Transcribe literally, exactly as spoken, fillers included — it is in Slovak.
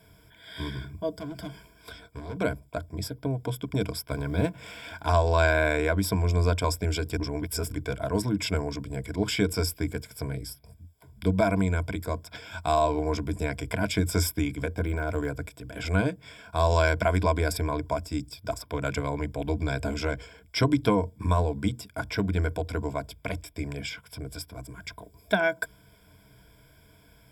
mm. o tomto. Dobre, tak my sa k tomu postupne dostaneme, ale ja by som možno začal s tým, že tie môžu byť cesty teda rozličné, môžu byť nejaké dlhšie cesty, keď chceme ísť do barmy napríklad, alebo môžu byť nejaké kratšie cesty k veterinárovi a také tie bežné, ale pravidlá by asi mali platiť, dá sa povedať, že veľmi podobné, takže čo by to malo byť a čo budeme potrebovať predtým, než chceme cestovať s mačkou? Tak,